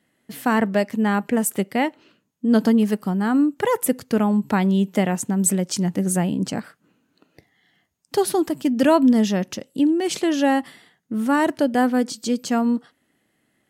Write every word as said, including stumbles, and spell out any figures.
farbek na plastykę, no to nie wykonam pracy, którą pani teraz nam zleci na tych zajęciach. To są takie drobne rzeczy i myślę, że warto dawać dzieciom